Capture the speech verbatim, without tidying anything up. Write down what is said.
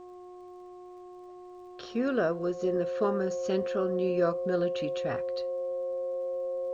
Keulah was in the former Central New York Military Tract.